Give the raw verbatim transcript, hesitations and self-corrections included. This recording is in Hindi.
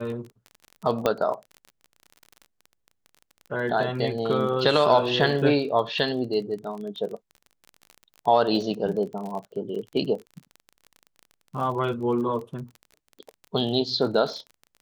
अब बताओ। टाइटैनिक। चलो ऑप्शन भी ऑप्शन भी दे देता हूँ मैं, चलो और इजी कर देता हूँ आपके लिए, ठीक है। हाँ भाई बोल दो ऑप्शन। उन्नीस सौ दस,